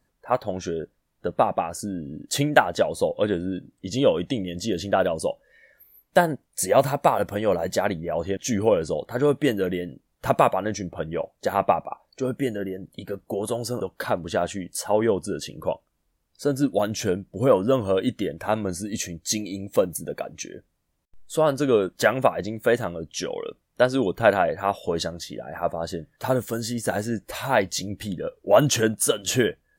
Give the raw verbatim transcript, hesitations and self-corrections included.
他同学的爸爸是清大教授，而且是已经有一定年纪的清大教授，但只要他爸的朋友来家里聊天聚会的时候，他就会变得连他爸爸那群朋友加他爸爸就会变得连一个国中生都看不下去，超幼稚的情况，甚至完全不会有任何一点他们是一群精英分子的感觉。虽然这个讲法已经非常的久了，但是我太太她回想起来，她发现她的分析实在是太精辟了，完全正确，